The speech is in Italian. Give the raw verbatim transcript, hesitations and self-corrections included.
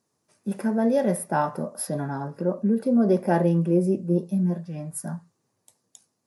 Il Cavaliere è stato, se non altro, l'ultimo dei carri inglesi di emergenza.